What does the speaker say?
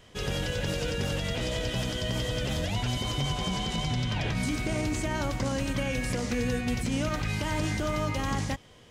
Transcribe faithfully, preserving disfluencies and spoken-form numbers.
自転車をこいで急ぐ道を街灯が